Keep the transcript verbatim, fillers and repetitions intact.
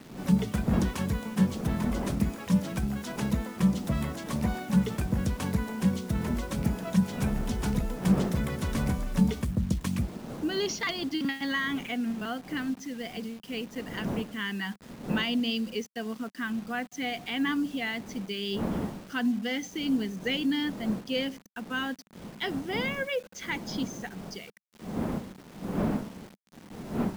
And welcome to the Educated Africana. My name is Tebogo Kangwate, and I'm here today conversing with Zainab and Gift about a very touchy subject.